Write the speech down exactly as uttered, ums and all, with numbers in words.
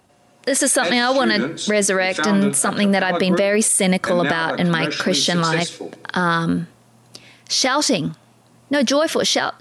This is something I want to resurrect, and something that I've been very cynical about in my Christian life. Um, shouting. No, joyful. Shout,